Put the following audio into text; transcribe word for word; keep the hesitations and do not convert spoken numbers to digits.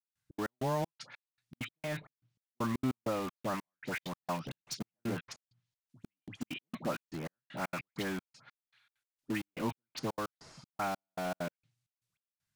real world, you can't remove those from artificial intelligence because the input here uh, is the open source uh,